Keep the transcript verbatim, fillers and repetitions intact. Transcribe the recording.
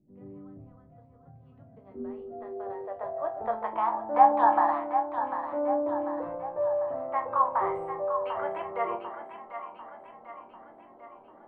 Hewan-hewan tersebut hidup dengan baik tanpa rasa takut, tertekan, dan kelaparan. Dan kelaparan. Dan kelaparan. Dan kelaparan. Dan Kompas. Dikutip dari dikutip dari dikutip dari dikutip dari dikutip